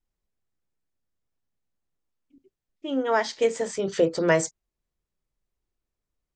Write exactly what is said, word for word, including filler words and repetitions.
Sim, eu acho que esse assim feito mais